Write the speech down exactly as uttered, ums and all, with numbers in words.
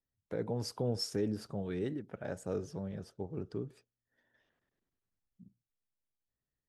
Pegou uns conselhos com ele para essas unhas por Bluetooth.